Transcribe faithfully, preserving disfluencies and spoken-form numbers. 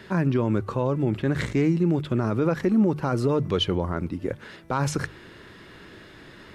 انجام کار ممکنه خیلی متنوع و خیلی متضاد باشه با هم دیگه. بحث